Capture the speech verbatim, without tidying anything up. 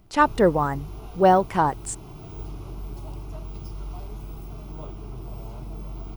Chapter one. Well cuts.